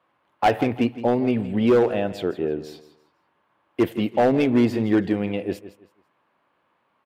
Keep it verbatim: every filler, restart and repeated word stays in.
I think the only real answer is, if the only reason you're doing it is